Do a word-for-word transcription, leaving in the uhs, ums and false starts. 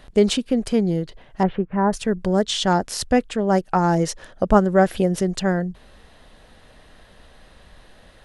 Then she continued, as she cast her bloodshot, spectre-like eyes upon the ruffians in turn.